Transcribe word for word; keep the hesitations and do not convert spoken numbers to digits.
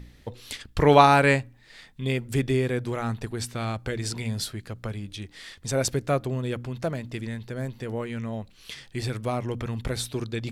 provare né vedere durante questa Paris Games Week a Parigi. Mi sarei aspettato uno degli appuntamenti, evidentemente vogliono riservarlo per un press tour dedicato